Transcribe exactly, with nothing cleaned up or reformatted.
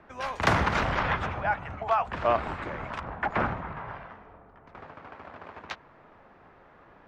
Active, move out. Oh, okay.